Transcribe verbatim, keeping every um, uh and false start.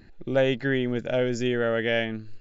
Lay green with O zero again.